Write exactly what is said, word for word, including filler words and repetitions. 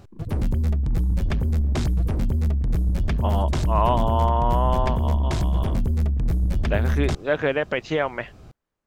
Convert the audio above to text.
อ๋ออ๋ออ๋อแต่ก็คือก็เคยได้ไปเที่ยวไหม